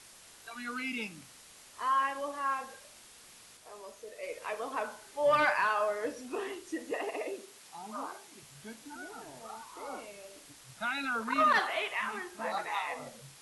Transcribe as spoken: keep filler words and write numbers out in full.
Tell me a reading. I will have, I almost said eight. I will have four hours by today. All right. Good job. Yeah, Tyler, read it. I will have eight hours by today.